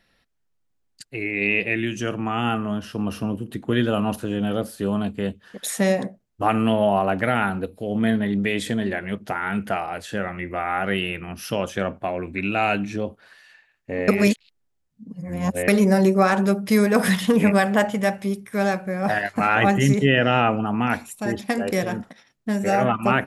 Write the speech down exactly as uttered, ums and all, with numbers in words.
e Elio Germano, insomma, sono tutti quelli della nostra generazione che Sì, vanno alla grande, come nel- invece negli anni Ottanta c'erano i vari, non so, c'era Paolo Villaggio, eh, quelli, eh, eh, quelli non li guardo più, li ho li ho eh, guardati da piccola, però eh, ma ai tempi oggi era una sta macchina, ai tempi era, era la esatto.